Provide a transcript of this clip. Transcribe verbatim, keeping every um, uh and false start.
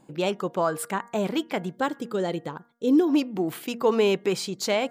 Wielkopolska è ricca di particolarità e nomi buffi come pescicè,